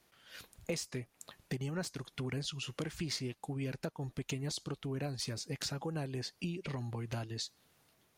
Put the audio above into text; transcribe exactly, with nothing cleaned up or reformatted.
Este tenía una estructura en su superficie cubierta con pequeñas protuberancias hexagonales y romboidales.